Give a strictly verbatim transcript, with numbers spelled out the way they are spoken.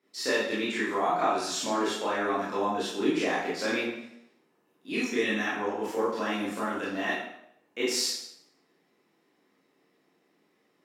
said Dmitry Vrokov is the smartest player on the Columbus Blue Jackets. I mean, you've been in that role before, playing in front of the net. It's